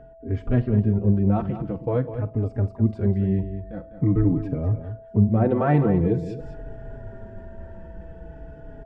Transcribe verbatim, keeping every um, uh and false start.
spreche und, den, und die Nachrichten verfolgt, hat man das ganz gut irgendwie ja. im Blut. Ja. Und meine Meinung ist,